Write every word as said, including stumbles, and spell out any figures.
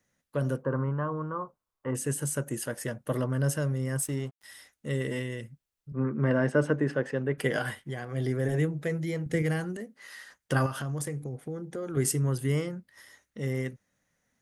Cuando termina uno, es esa satisfacción. Por lo menos a mí así, eh, m- me da esa satisfacción de que "Ay, ya me liberé de un pendiente grande, trabajamos en conjunto, lo hicimos bien, eh,